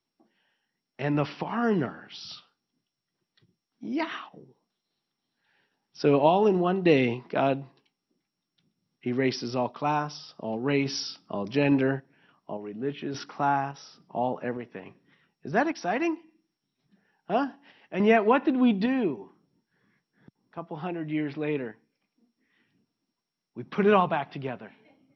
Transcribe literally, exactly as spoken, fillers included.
And the foreigners, yow. So all in one day, God erases all class, all race, all gender, all religious class, all everything. Is that exciting? Huh? And yet, what did we do a couple hundred years later? We put it all back together.